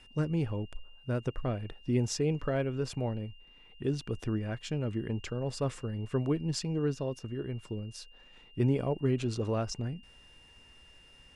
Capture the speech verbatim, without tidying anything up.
Let me hope that the pride, the insane pride of this morning, is but the reaction of your internal suffering from witnessing the results of your influence in the outrages of last night.